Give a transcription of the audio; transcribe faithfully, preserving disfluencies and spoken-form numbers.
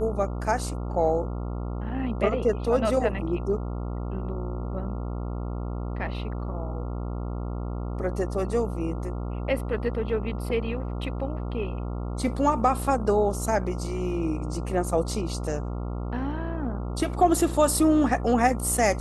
luva cachecol, Ai, peraí, deixa eu protetor de anotando aqui. ouvido, Luva, cachecol. protetor de ouvido, Esse protetor de ouvido seria o tipo um quê? tipo um abafador, sabe, de, de criança autista. Ah, Tipo como se fosse um, he- um headset.